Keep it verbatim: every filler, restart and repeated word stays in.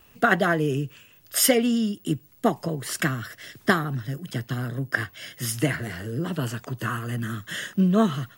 Padali celý i po kouskách. Támhle uťatá ruka, zdehle hlava zakutálená, noha